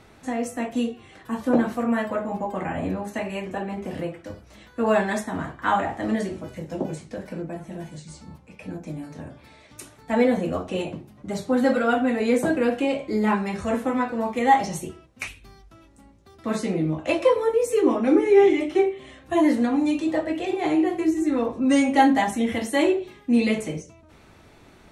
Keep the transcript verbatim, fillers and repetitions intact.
Esta aquí hace una forma de cuerpo un poco rara y me gusta que quede totalmente recto, pero bueno, no está mal. Ahora, también os digo, por cierto, el bolsito es que me parece graciosísimo, es que no tiene otra. También os digo que después de probármelo y eso, creo que la mejor forma como queda es así, por sí mismo. Es que es buenísimo, no me digáis, es que pareces una muñequita pequeña, es graciosísimo. Me encanta, sin jersey ni leches.